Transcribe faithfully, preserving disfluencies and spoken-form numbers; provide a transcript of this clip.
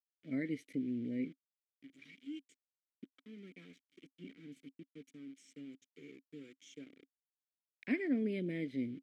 artist to me. Like, right? Oh my gosh, he honestly he puts on such a good show. I can only imagine